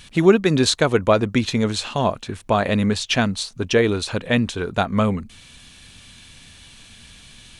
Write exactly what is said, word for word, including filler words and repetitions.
He would have been discovered by the beating of his heart if by any mischance the jailers had entered at that moment.